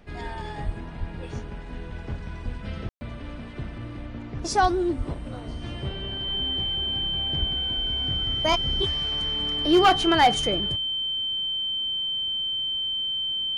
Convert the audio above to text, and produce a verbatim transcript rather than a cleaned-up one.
On are you watching my live stream?